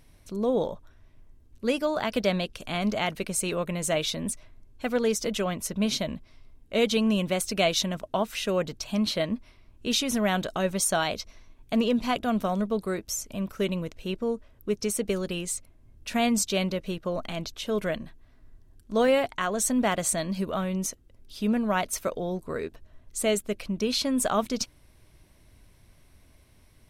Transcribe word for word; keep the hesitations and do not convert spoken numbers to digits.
law. Legal, academic and advocacy organisations have released a joint submission urging the investigation of offshore detention, issues around oversight and the impact on vulnerable groups, including with people with disabilities, transgender people and children. Lawyer Alison Batterson, who owns Human Rights for All Group, says the conditions of detention